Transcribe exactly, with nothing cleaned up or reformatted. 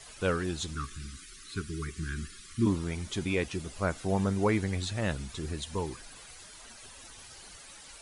There is nothing, said the white man, moving to the edge of the platform and waving his hand to his boat.